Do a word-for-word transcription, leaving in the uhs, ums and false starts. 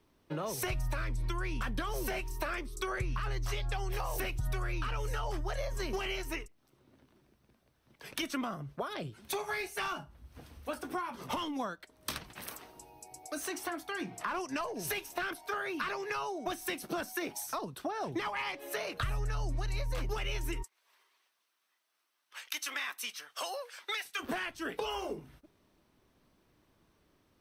No. Six times three. I don't. Six times three. I legit don't know. Six, three. I don't know. What is it? What is it? Get your mom. Why? Teresa! What's the problem? Homework. What's six times three? I don't know. Six times three. I don't know. What's six plus six? Oh, twelve. Now add six. I don't know. What is it? What is it? Get your math teacher. Who? Mister Patrick. Boom.